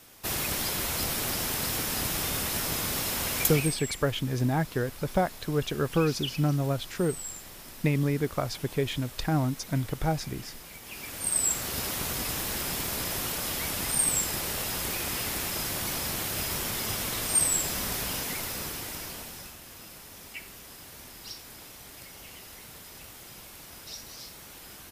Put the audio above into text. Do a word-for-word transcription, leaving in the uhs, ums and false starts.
Though this expression is inaccurate, the fact to which it refers is nonetheless true, namely the classification of talents and capacities.